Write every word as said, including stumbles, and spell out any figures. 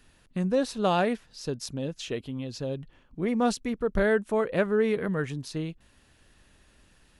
"In this life," said Smith, shaking his head, "we must be prepared for every emergency."